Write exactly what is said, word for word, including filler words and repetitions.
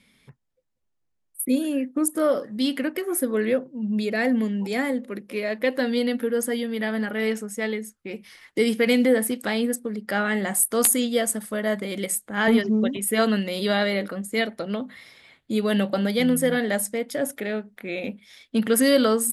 Sí, justo vi, creo que eso se volvió viral mundial, porque acá también en Perú, o sea, yo miraba en las redes sociales que de diferentes así países publicaban las dos sillas afuera del estadio, del Ujú. coliseo donde iba a haber el concierto, ¿no? Y bueno, cuando ya Mm. anunciaron las fechas, creo que inclusive los